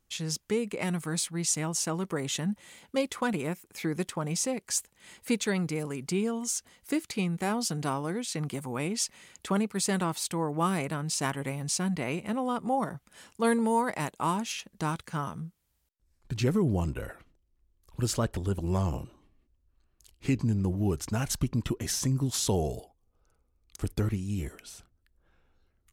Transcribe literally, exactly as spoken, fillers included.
big anniversary sale celebration, May twentieth through the twenty-sixth, featuring daily deals, fifteen thousand dollars in giveaways, twenty percent off store-wide on Saturday and Sunday, and a lot more. Learn more at osh dot com. Did you ever wonder what it's like to live alone, hidden in the woods, not speaking to a single soul for thirty years?